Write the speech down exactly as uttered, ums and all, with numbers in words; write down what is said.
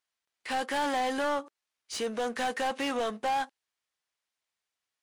卡卡来咯，先帮卡卡配完吧。